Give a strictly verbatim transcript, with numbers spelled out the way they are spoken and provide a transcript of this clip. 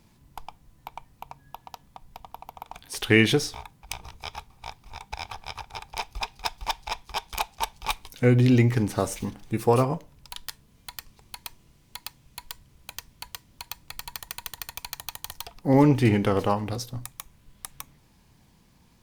Jetzt drehe ich es. Äh, die linken Tasten, die vordere. Und die hintere Daumentaste.